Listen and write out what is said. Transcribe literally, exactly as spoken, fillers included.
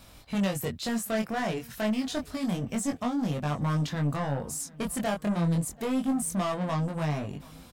who knows that just like life, financial planning isn't only about long-term goals. It's about the moments big and small along the way.